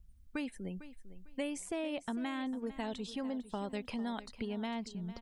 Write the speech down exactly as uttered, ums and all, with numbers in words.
Briefly, they say a man without a human father cannot be imagined.